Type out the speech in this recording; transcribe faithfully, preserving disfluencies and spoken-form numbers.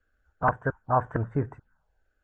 After after fifty